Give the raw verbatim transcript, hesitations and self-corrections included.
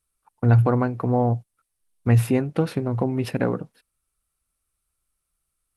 con la forma en cómo me siento, sino con mi cerebro.